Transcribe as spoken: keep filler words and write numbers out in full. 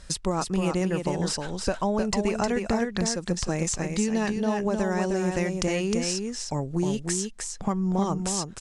brought me at intervals, but owing to the utter darkness of the place, I do not know whether I lay there days, or weeks, or months.